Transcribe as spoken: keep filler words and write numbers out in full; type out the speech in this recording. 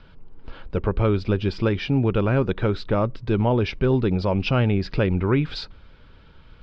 The proposed legislation would allow the Coast Guard to demolish buildings on Chinese-claimed reefs,